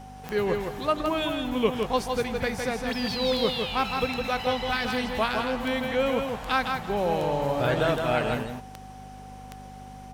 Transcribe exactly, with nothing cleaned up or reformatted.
Lá no ângulo, aos trinta e sete de jogo, abrindo a contagem para o Mengão. Agora vai dar vaga, né?